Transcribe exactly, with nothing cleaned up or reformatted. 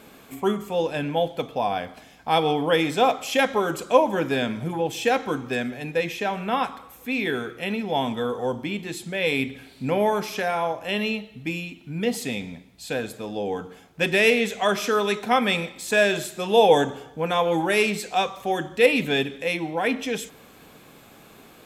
fruitful and multiply. I will raise up shepherds over them who will shepherd them, and they shall not fear any longer or be dismayed, nor shall any be missing, says the Lord. The days are surely coming, says the Lord, when I will raise up for David a righteous